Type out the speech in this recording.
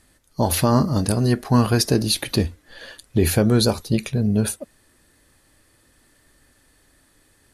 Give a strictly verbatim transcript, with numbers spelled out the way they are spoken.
Enfin, un dernier point reste à discuter: les fameux articles neuf A.